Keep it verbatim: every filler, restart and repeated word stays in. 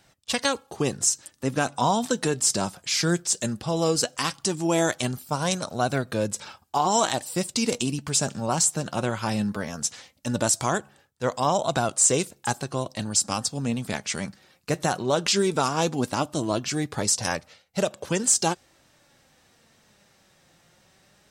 Check out Quince. They've got all the good stuff, shirts and polos, activewear and fine leather goods, all at fifty to eighty percent less than other high-end brands. And the best part? They're all about safe, ethical, and responsible manufacturing. Get that luxury vibe without the luxury price tag. Hit up quince dot com.